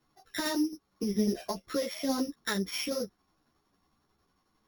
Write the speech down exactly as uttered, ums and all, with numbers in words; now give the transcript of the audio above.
Calm is in operation and shows